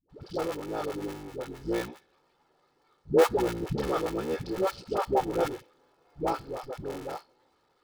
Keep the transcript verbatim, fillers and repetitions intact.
Bano bonna ababiri babizeemu bokubona omutima bamanye nti batutako obulabe bantu ba Katonda